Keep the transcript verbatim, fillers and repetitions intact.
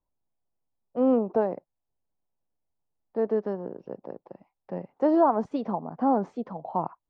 嗯，对，对对对对对对对对对，这就是他们系统嘛，他们系统化。